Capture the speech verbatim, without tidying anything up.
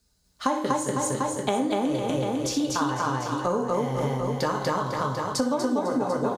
hyphen N N A T I O O dot dot com to learn more.